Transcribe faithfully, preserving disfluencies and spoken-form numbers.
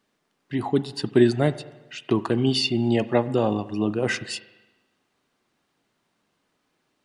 Приходится признать, что Комиссия не оправдала возлагавшихся